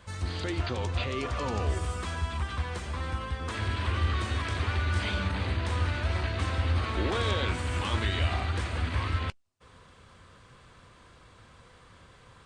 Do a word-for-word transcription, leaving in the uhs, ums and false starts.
Fatal K O.